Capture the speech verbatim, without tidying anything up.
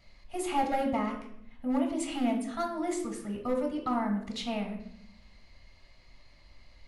His head lay back, and one of his hands hung listlessly over the arm of the chair.